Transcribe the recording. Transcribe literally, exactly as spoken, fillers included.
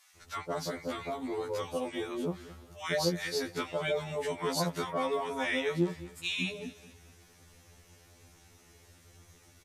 Están presentando a Estados Unidos, pues se están moviendo mucho más, se está hablando más de ellos y